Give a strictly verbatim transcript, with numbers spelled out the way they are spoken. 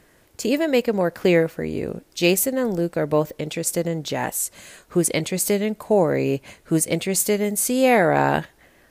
To even make it more clear for you, Jason and Luke are both interested in Jess, who's interested in Corey, who's interested in Sierra.